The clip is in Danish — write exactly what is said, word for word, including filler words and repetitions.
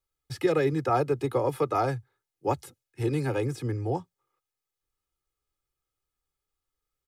Hvad sker der inde i dig, da det går op for dig? What? Henning har ringet til min mor?